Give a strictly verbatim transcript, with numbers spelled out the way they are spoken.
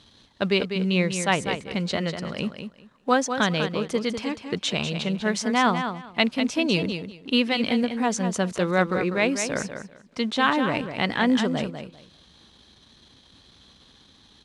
a bit nearsighted congenitally, was unable to detect the change in personnel and continued, even in the presence of the rubber eraser, to gyrate and undulate.